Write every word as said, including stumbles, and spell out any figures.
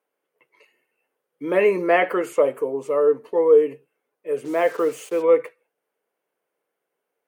Many macrocycles are employed as macrocyclic